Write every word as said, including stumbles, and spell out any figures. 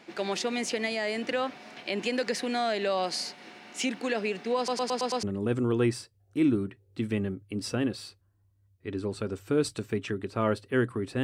Como yo mencioné ahí adentro, entiendo que es uno de los círculos virtuosos. An eleven release, Illud Divinum Insanus. It is also the first to feature guitarist Eric Rutan.